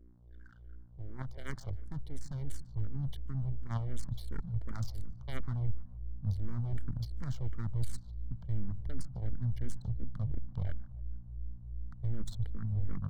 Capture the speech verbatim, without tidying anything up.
A law tax of fifty cents on each one hundred dollars of certain classes of property was levied for the special purpose of paying the principal and interest of the public debt and of supporting the government.